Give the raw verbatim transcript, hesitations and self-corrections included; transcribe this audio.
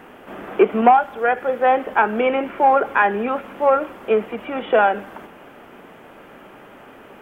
It must represent a meaningful and useful institution